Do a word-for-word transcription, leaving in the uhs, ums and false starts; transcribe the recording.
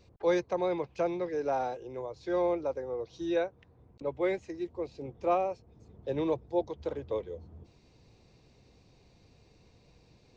Hoy estamos demostrando que la innovación, la tecnología, no pueden seguir concentradas en unos pocos territorios.